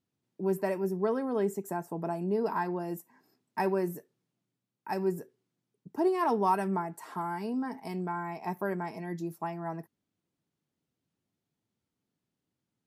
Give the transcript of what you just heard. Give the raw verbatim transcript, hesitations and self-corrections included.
was that it was really, really successful, but I knew I was, I was, I was putting out a lot of my time and my effort and my energy flying around the